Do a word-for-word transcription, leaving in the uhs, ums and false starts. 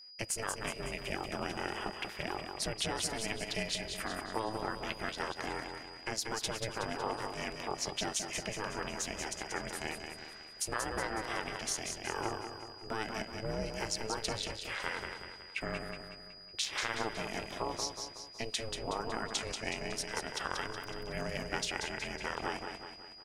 It's not making me feel the way that I hope to feel. So just an invitation for all horror makers out there, as much as we've always all had the impulse of just to become horny and say yes to everything. It's not a matter of having to say no, but really as much as you can, sort of channel the impulse into one or two things at a time and really invest your energy in that way.